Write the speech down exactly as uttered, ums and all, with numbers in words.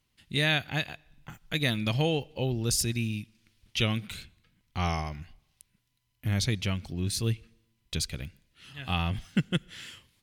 Yeah, I, I again the whole Olicity junk, um, and I say junk loosely, just kidding. Yeah. Um,